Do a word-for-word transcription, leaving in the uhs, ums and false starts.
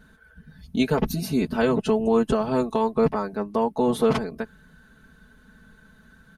以及支持體育總會在香港舉辦更多高水平的